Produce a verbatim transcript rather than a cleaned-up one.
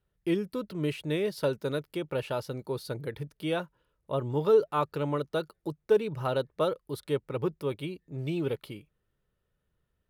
इल्तुतमिश ने सल्तनत के प्रशासन को संगठित किया और मुगल आक्रमण तक उत्तरी भारत पर उसके प्रभुत्व की नींव रखी।